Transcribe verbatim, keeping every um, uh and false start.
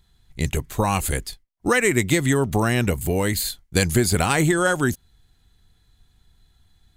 into profit. Ready to give your brand a voice? Then visit I Hear Everything.